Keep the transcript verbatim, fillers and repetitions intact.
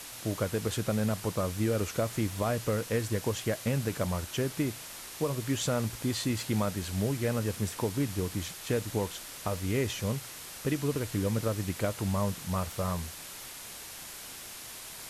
που κατέπεσε ήταν ένα από τα δύο αεροσκάφη Viper ες διακόσια έντεκα Marchetti που ανακουπιούσαν πτήση σχηματισμού για ένα διαφημιστικό βίντεο της Jetworks Aviation περίπου δώδεκα χιλιόμετρα δυτικά του Mount Martha.